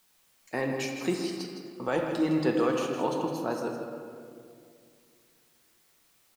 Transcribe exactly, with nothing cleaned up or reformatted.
Er entspricht weitgehend der deutschen Ausdrucksweise.